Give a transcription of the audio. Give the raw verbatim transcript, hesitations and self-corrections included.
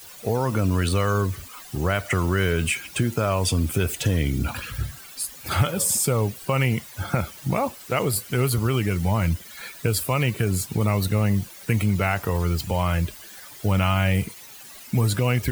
Oregon Reserve, Raptor Ridge, two thousand fifteen. That's so funny. Well, that was it was a really good wine. It's funny because when I was going thinking back over this blind, when I was going through